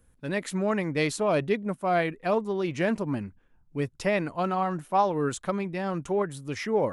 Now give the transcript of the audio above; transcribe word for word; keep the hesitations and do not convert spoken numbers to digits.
The next morning they saw a dignified elderly gentleman with ten unarmed followers coming down towards the shore.